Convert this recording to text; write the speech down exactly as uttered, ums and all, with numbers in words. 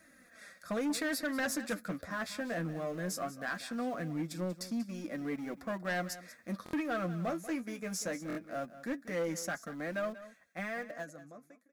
Colleen shares her message of compassion and wellness on national and regional T V and radio programs, including on a monthly vegan segment of Good Day Sacramento and as a monthly